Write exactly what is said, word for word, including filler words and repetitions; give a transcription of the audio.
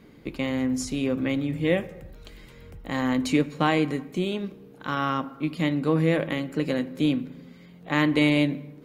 You can see your menu here, and to apply the theme uh, you can go here and click on a theme, and then